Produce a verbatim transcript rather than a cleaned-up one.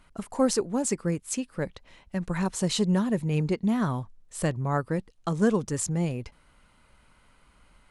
"Of course it was a great secret, and perhaps I should not have named it now," said Margaret, a little dismayed.